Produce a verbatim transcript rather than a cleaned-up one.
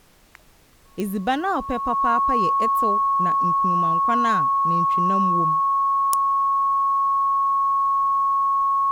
Edziban a ɔpɛ papaapa yɛ ɛtew na nkruma nkwan a nantwi nam wom.